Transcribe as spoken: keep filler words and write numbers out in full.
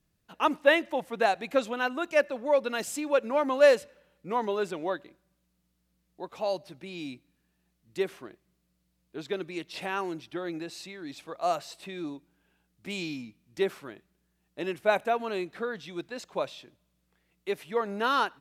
I'm thankful for that, because when I look at the world and I see what normal is, normal isn't working. We're called to be different. There's going to be a challenge during this series for us to be different. And in fact, I want to encourage you with this question. If you're not